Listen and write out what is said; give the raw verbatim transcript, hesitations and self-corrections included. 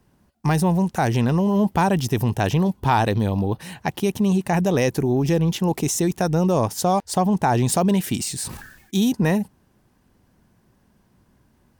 mais uma vantagem, né? Não, não para de ter vantagem, não para, meu amor. Aqui é que nem Ricardo Eletro, o gerente enlouqueceu e tá dando, ó, só, só vantagem, só benefícios. E, né,